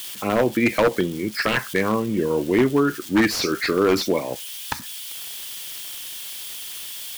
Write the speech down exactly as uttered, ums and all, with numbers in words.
I'll be helping you track down your wayward researcher as well.